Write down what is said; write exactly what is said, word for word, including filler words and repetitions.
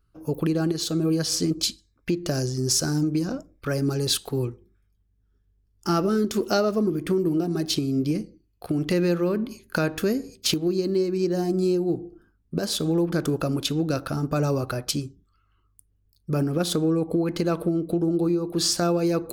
okuliraana essomero lya Saint Peters Nsambya Primary School. Abantu abava mu bitundu nga Makindye, ku Ntebe Road, Katwe, Kibuye n'ebiriraanyeewo basobola obutatuuka mu kibuga Kampala wakati. Bano basobola okuwetera ku nkulungo y'oku ssaawa ya